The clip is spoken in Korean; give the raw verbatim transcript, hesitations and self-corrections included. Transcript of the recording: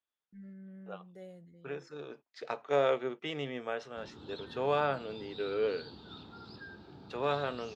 음 네네. 그래서 저 아까 그 B님이 말씀하신 대로 좋아하는 일을 좋아하는